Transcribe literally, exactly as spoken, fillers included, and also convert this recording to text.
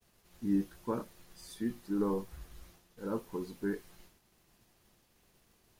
yitwa Sweet Love yarakozwe.